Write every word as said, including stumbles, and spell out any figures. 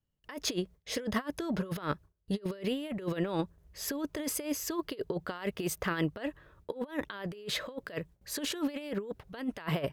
अचि श्रुधातु भ्रुवां युवरीय डुवनों सूत्र से सु के उकार के स्थान पर उवर्ण आदेश होकर सुषुविरे रूप बनता है।